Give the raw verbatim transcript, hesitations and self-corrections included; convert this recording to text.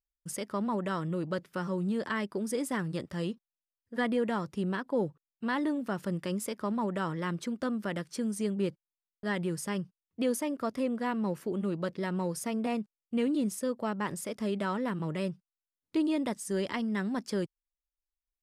sẽ có màu đỏ nổi bật và hầu như ai cũng dễ dàng nhận thấy. Gà điều đỏ thì mã cổ, mã lưng và phần cánh sẽ có màu đỏ làm trung tâm và đặc trưng riêng biệt. Gà điều xanh. Điều xanh có thêm gam màu phụ nổi bật là màu xanh đen, nếu nhìn sơ qua bạn sẽ thấy đó là màu đen. Tuy nhiên đặt dưới ánh nắng mặt trời